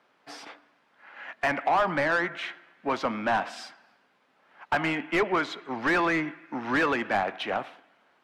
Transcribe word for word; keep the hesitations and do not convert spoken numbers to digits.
And our marriage was a mess. I mean, it was really, really bad, Jeff.